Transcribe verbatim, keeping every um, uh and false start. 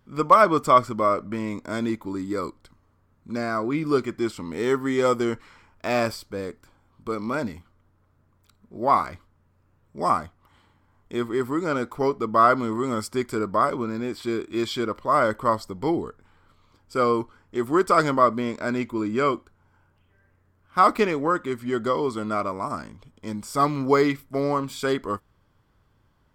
The Bible talks about being unequally yoked. Now, we look at this from every other aspect but money. Why? Why? If if we're going to quote the Bible, if we're going to stick to the Bible, then it should it should apply across the board. So if we're talking about being unequally yoked, how can it work if your goals are not aligned in some way, form, shape, or